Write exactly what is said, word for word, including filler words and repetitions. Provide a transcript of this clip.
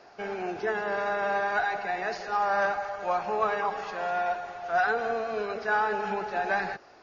جاءك يسعى وهو يخشى فأنت عنه تلهى